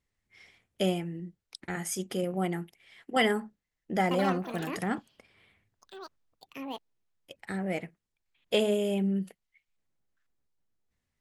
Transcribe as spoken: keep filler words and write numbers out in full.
Em, Así que bueno, bueno, dale, Perdón, vamos por con acá. otra. A ver, A ver, em,